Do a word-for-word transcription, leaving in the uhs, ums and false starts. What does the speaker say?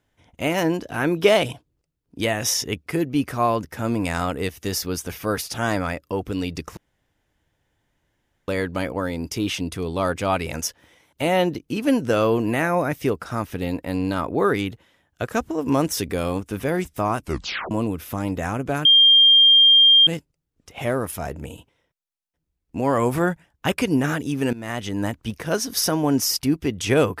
And I'm gay. Yes, it could be called coming out if this was the first time I openly declared my orientation to a large audience. And even though now I feel confident and not worried, a couple of months ago, the very thought that someone would find out about it terrified me. Moreover, I could not even imagine that because of someone's stupid joke,